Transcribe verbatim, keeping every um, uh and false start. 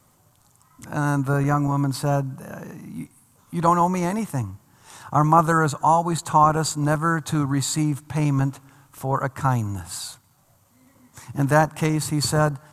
And the young woman said, you, you don't owe me anything. Our mother has always taught us never to receive payment for a kindness. In that case, he said,